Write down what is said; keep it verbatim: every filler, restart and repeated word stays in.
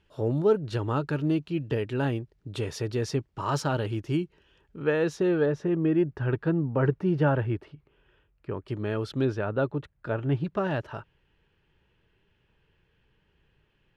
Homework जमा करने की डेडलाइन जैसे जैसे पास आ रही थी, वैसे वैसे मेरी धड़कन बढ़ती जा रही थी क्योंकि मैं उसमें ज़्यादा कुछ कर नहीं पाया था।